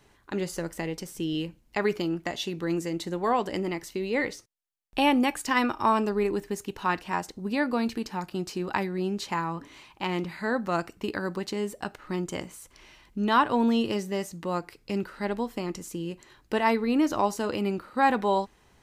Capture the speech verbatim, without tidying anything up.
I'm just so excited to see everything that she brings into the world in the next few years. And next time on the Read It with Whiskey podcast, we are going to be talking to Irene Chow and her book, The Herb Witch's Apprentice. Not only is this book incredible fantasy, but Irene is also an incredible